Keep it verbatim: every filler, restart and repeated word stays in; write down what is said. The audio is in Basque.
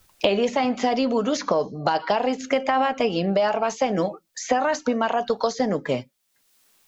Erizaintzari buruzko bakarrizketa bat egin behar bazenu, zer azpimarratuko zenuke?